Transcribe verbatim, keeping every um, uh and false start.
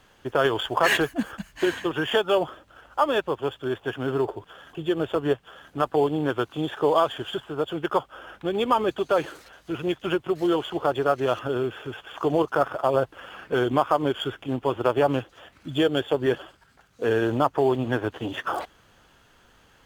Witają słuchaczy, tych, którzy siedzą, a my po prostu jesteśmy w ruchu. Idziemy sobie na Połoninę Wetlińską, a się wszyscy zaczęli, tylko no nie mamy tutaj, już niektórzy próbują słuchać radia w, w komórkach, ale machamy wszystkim, pozdrawiamy. Idziemy sobie na Połoninę Wetlińską.